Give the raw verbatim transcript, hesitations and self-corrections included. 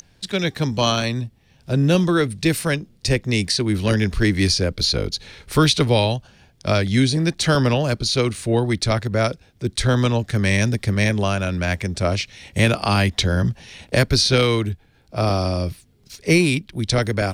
It's going to combine a number of different techniques that we've learned in previous episodes. First of all, uh, using the terminal, episode four, we talk about the terminal command, the command line on Macintosh, and iTerm. Episode uh, eight, we talk about